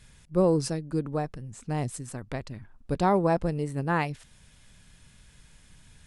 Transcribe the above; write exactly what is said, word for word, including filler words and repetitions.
Bows are good weapons, lances are better, but our weapon is the knife.